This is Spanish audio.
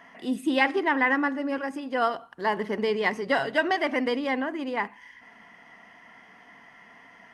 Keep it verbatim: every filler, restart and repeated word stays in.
Y si alguien hablara mal de mí o algo así, yo la defendería. O sea, yo, yo me defendería, ¿no? Diría,